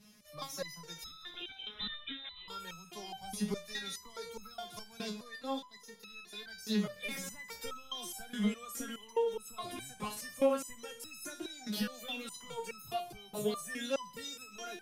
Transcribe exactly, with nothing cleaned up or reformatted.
Marseille synthétique. Mais retour en principauté, le score est ouvert entre Monaco et Nantes. Salut Maxime. Exactement, salut Benoît, salut Roland, bonsoir à tous. C'est parti fort et c'est Mathis Sabine qui a ouvert le score d'une frappe croisée limpide.